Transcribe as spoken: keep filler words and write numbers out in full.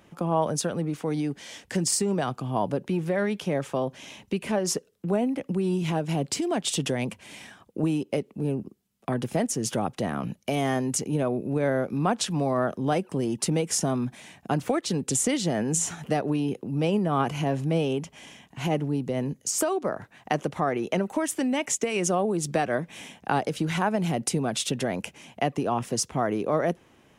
alcohol and certainly before you consume alcohol. But be very careful, because when we have had too much to drink, we it, we our defenses drop down, and you know we're much more likely to make some unfortunate decisions that we may not have made had we been sober at the party. And of course, the next day is always better uh, if you haven't had too much to drink at the office party or at